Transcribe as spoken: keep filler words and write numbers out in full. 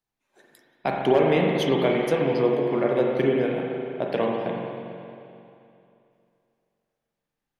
Actualment es localitza al Museu Popular de Trøndelag, a Trondheim.